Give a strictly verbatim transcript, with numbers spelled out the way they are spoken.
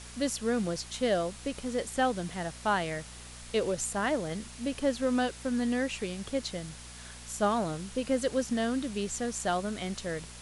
This room was chill because it seldom had a fire. It was silent because remote from the nursery and kitchen. Solemn because it was known to be so seldom entered.